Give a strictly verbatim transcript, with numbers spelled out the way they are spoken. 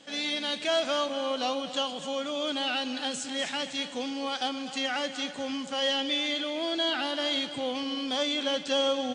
الذين كفروا لو تغفلون عن أسلحتكم وأمتعتكم فيميلون عليكم ميلة